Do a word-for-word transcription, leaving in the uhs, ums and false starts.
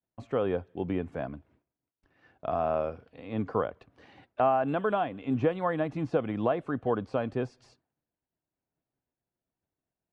Australia will be in famine. Uh, incorrect. Uh, number nine, in January nineteen seventy, Life reported scientists